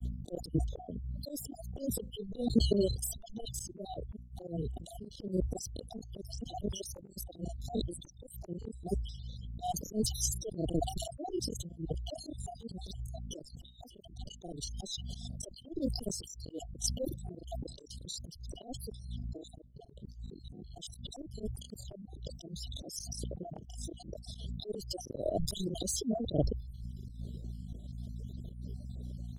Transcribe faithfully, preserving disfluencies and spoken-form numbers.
То есть, в принципе, должен освобождать себя от ограничений аспектов, то есть, уже, с одной стороны, и с другой стороны, стратегические возможности, например, техника, и наши сотрудники, эксперты, работают в специалистах, наши студенты, их работают, там сейчас то есть, отдельно России,